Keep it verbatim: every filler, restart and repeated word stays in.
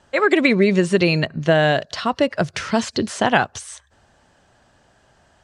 Today we're going to be revisiting the topic of trusted setups.